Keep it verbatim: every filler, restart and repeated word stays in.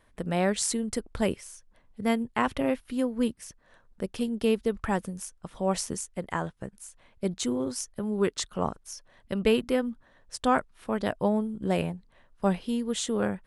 The marriage soon took place, and then after a few weeks, the king gave them presents of horses and elephants, and jewels and rich cloths, and bade them start for their own land, for he was sure